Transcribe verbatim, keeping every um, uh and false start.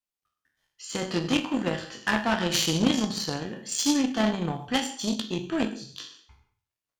Cette découverte apparaît chez Maison Seul, simultanément plastique et poétique.